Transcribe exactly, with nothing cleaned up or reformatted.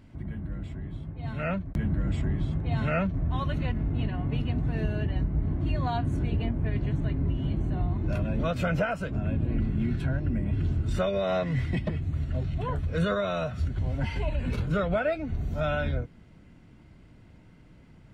The good groceries. Yeah. Huh? Good groceries. Yeah. Huh? All the good, you know, vegan food, and he loves vegan food just like me, so. That I, well, that's fantastic. That I do. You turned me. So, um, oh, is there a, is there a wedding? Uh,